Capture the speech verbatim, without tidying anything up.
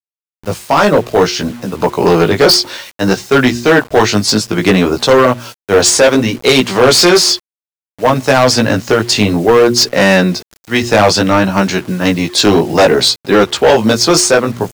the final portion in the book of Leviticus, and the thirty-third portion since the beginning of the Torah. There are seventy-eight verses, one thousand thirteen words, and three thousand nine hundred ninety-two letters. There are twelve mitzvahs, seven